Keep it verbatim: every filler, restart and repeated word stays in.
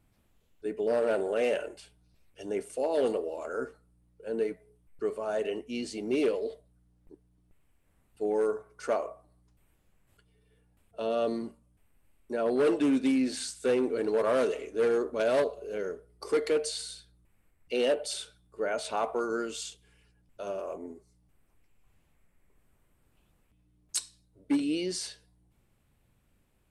they belong on land, and they fall in the water, and they provide an easy meal for trout. Um, now, when do these things, and what are they? They're, well, they're crickets, ants, grasshoppers, um, bees,